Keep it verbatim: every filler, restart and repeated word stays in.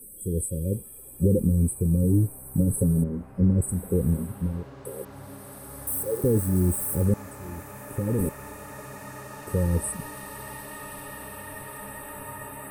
suicide, what it means to me, my family, and most importantly, my life. Over those years, I wanted to try to Christ